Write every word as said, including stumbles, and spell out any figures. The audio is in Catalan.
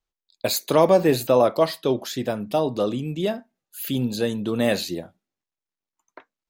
Es troba des de la costa occidental de l'Índia fins a Indonèsia.